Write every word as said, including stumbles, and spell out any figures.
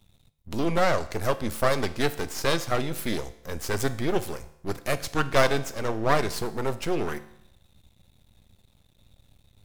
Blue Nile can help you find the gift that says how you feel and says it beautifully, with expert guidance and a wide assortment of jewelry.